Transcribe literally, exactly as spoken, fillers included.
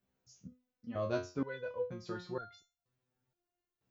You know, that's the way that open source works.